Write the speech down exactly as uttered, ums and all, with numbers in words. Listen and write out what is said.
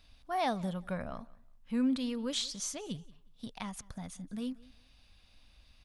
"Well, little girl, whom do you wish to see?" he asked pleasantly.